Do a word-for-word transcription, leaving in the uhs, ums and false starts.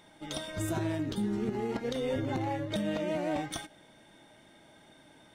San